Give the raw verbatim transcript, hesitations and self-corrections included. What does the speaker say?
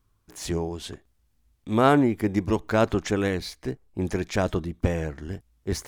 preziose, mani che di broccato celeste, intrecciato di perle,